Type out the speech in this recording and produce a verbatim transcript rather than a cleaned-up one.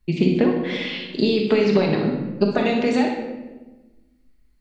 Visito. Y pues bueno, para empezar,